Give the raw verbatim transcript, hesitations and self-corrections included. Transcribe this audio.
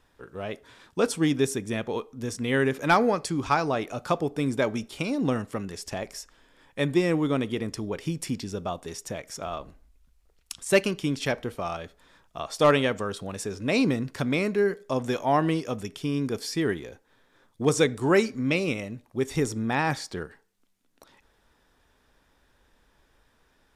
right? Let's read this example, this narrative, and I want to highlight a couple things that we can learn from this text, and then we're going to get into what he teaches about this text. Um, Second Kings chapter five, uh, starting at verse one, it says, Naaman, commander of the army of the king of Syria, was a great man with his master.